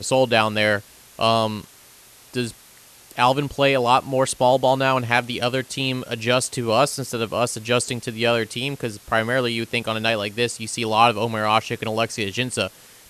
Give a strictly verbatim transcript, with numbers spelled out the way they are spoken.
Soul down there. Um, does Alvin play a lot more small ball now and have the other team adjust to us instead of us adjusting to the other team? Because primarily you think on a night like this, you see a lot of Omer Asik and Alexei Ajinça